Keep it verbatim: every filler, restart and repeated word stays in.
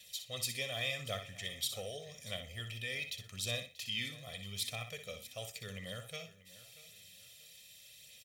Once again, I am Doctor James Cole, and I'm here today to present to you my newest topic of healthcare in America.